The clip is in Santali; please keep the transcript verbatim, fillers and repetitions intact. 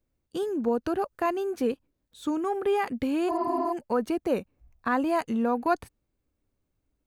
ᱤᱧ ᱵᱚᱛᱚᱨᱚᱜ ᱠᱟᱹᱱᱟᱹᱧ ᱡᱮ ᱥᱩᱱᱩᱢ ᱨᱮᱭᱟᱜ ᱰᱷᱮᱨ ᱜᱚᱱᱚᱝ ᱚᱡᱮᱛᱮ ᱟᱞᱮᱭᱟᱜ ᱞᱚᱜᱚᱫ